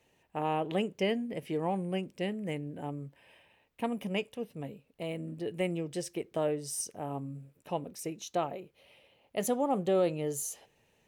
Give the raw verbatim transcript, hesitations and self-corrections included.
Uh, LinkedIn, if you're on LinkedIn, then um, come and connect with me, and then you'll just get those um, comics each day. And so what I'm doing is